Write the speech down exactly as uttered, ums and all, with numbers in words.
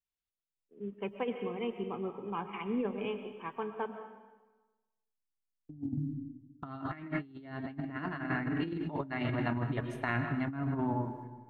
Cái face mới này thì mọi người cũng nói khá nhiều nên em cũng khá quan tâm. Ờ, anh thì à, đánh giá là cái bộ này mới là một điểm sáng của nhà Marvel.